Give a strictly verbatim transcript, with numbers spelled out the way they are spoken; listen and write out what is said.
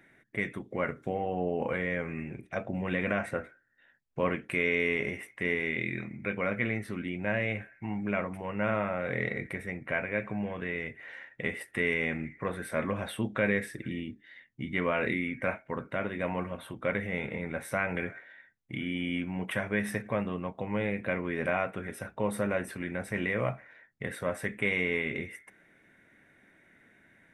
que tu cuerpo em, acumule grasas. Porque este, recuerda que la insulina es mm, la hormona eh, que se encarga como de este, procesar los azúcares y, y llevar y transportar, digamos, los azúcares en, en la sangre. Y muchas veces cuando uno come carbohidratos y esas cosas, la insulina se eleva. Y eso hace que